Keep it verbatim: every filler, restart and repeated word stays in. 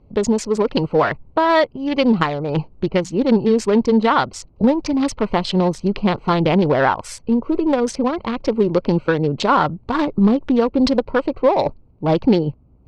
business was looking for. But you didn't hire me because you didn't use LinkedIn Jobs. LinkedIn has professionals you can't find anywhere else, including those who aren't actively looking for a new job, but might be open to the perfect role, like me.